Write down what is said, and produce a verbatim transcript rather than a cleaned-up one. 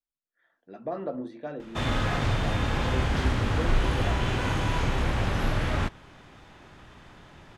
La banda musicale di Metallica è il conto della